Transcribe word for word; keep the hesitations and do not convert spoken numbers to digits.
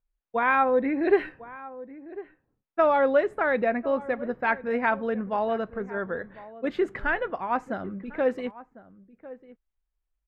Wow, dude. Wow, dude. So our lists are identical except for the fact that they have Linvala the Preserver, which is kind of awesome because if